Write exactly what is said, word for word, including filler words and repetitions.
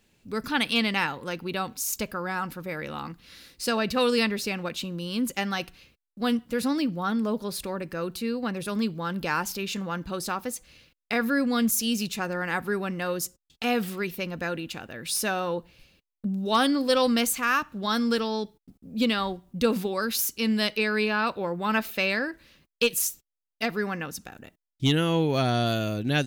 we're kind of in and out. Like, we don't stick around for very long. So I totally understand what she means. And like, when there's only one local store to go to, when there's only one gas station, one post office, everyone sees each other and everyone knows everything about each other. So one little mishap, one little, you know, divorce in the area or one affair, it's everyone knows about it. You know, uh, now